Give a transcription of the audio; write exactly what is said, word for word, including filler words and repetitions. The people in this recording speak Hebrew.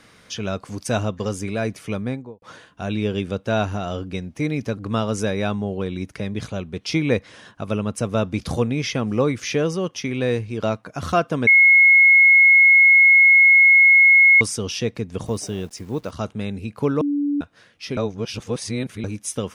של הקבוצה הברזילאית פלמנגו על יריבתה הארגנטינית. הגמר הזה היה אמור להתקיים בכלל בצ'ילה, אבל המצב הביטחוני שם לא אפשר זאת. צ'ילה היא רק אחת המדינות חוסר שקט וחוסר יציבות, אחת מהן היא קולומביה, שלה ובשפוסיין פילה הצטרפה